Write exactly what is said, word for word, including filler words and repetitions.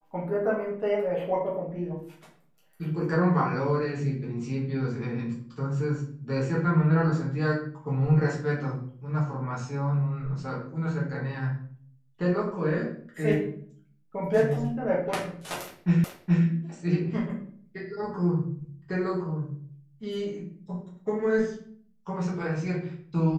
completamente de acuerdo contigo. Inculcaron valores y principios, eh, entonces de cierta manera lo sentía como un respeto, una formación, un- o sea, una cercanía. Qué loco, ¿eh? Que Sí, es- completamente de acuerdo. sí, qué loco, qué loco. ¿Y c- cómo es, cómo se puede decir?